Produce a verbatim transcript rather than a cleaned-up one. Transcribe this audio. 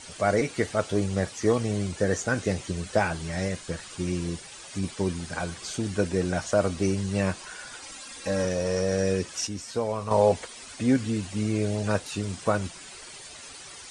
parecchie, fatto immersioni interessanti anche in Italia, eh, perché tipo al sud della Sardegna eh, ci sono più di, di una cinquantina